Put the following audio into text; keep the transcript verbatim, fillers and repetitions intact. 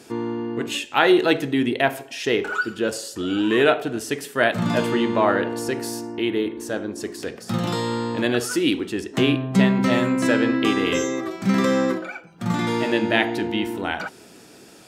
which I like to do the F shape, to just slid up to the sixth fret. That's where you bar it, six, eight, eight, seven, six, six. And then a C, which is eight, ten, ten, seven, eight, eight. And then back to B flat.